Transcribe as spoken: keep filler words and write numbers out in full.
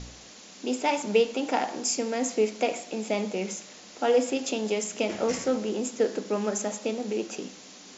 Besides baiting consumers with tax incentives policy changes can also be instilled to promote sustainability